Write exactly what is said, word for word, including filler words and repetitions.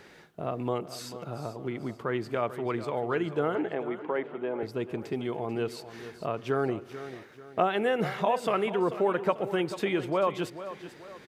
uh, months. Uh, we, we praise God for what He's already done, and we pray for them as they continue on this uh, journey. Uh, and then also I need to report a couple things to you as well. Just